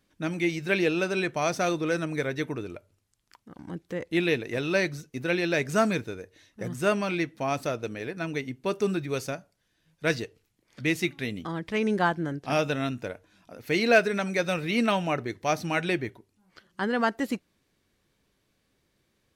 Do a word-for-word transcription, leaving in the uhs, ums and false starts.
ನಮಗೆ ಇದರಲ್ಲಿ ಎಲ್ಲದರಲ್ಲಿ ಪಾಸ್ ಆಗೋದಿಲ್ಲ, ನಮಗೆ ರಜೆ ಕೊಡೋದಿಲ್ಲ. ಮತ್ತೆ ಇಲ್ಲ ಇಲ್ಲ ಎಲ್ಲ ಎಕ್ಸ್ ಇದರಲ್ಲಿ ಎಲ್ಲ ಎಕ್ಸಾಮ್ ಇರ್ತದೆ. ಎಕ್ಸಾಮಲ್ಲಿ ಪಾಸ್ ಆದ ಮೇಲೆ ನಮಗೆ ಇಪ್ಪತ್ತೊಂದು ದಿವಸ ರಜೆ, ಬೇಸಿಕ್ ಟ್ರೈನಿಂಗ್ ಟ್ರೈನಿಂಗ್ ಆದ ನಂತರ ಆದ ನಂತರ ಫೇಲ್ ಆದರೆ ನಮಗೆ ಅದನ್ನು ರೀ ನಾವು ಮಾಡಬೇಕು, ಪಾಸ್ ಮಾಡಲೇಬೇಕು. ಅಂದರೆ ಮತ್ತೆ ಸಿಕ್